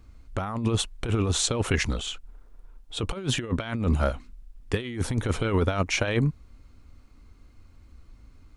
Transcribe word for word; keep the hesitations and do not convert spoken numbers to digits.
Boundless, pitiless selfishness. Suppose you abandon her. Dare you think of her without shame?